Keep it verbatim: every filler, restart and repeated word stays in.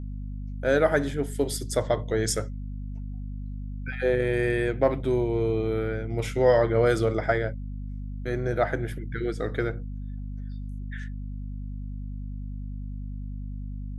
آه، الواحد يشوف فرصة سفر كويسة. آه، برضو آه، مشروع جواز ولا حاجة، بإن الواحد مش متجوز أو كده.